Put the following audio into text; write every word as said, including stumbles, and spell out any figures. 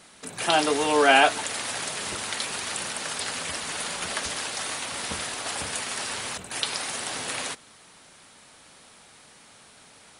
kind of little rat.